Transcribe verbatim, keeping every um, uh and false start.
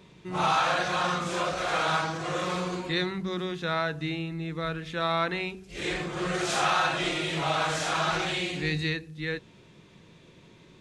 किं पुरुषादीनि वर्षाणि विजित्य